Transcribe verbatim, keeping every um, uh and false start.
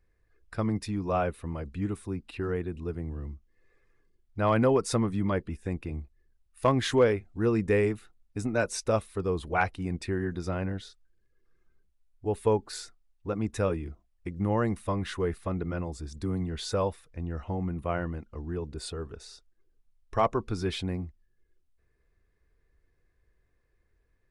coming to you live from my beautifully curated living room. Now, I know what some of you might be thinking. Feng Shui, really, Dave? Isn't that stuff for those wacky interior designers? Well, folks, let me tell you, ignoring Feng Shui fundamentals is doing yourself and your home environment a real disservice. Proper positioning,